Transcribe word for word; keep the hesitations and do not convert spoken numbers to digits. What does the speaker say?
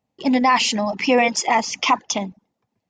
International appearance as captain.